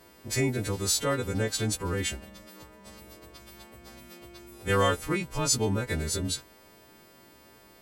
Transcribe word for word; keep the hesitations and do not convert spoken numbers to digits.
Contained until the start of the next inspiration. There are three possible mechanisms